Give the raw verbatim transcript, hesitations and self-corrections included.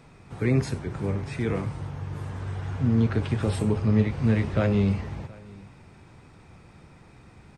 В принципе, квартира. Никаких особых нареканий